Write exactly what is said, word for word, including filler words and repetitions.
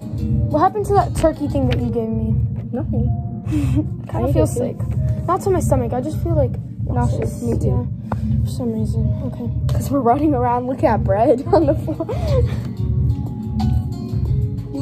What happened to that turkey thing that you gave me? Nothing. I kind of feel sick. Not to my stomach. I just feel like nauseous. Me too. Yeah. For some reason. Okay. Because we're running around looking at bread on the floor.